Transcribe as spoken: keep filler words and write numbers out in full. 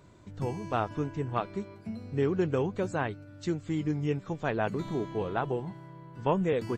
Thố và Phương Thiên Họa Kích. Nếu đơn đấu kéo dài, Trương Phi đương nhiên không phải là đối thủ của Lã Bố. Võ nghệ của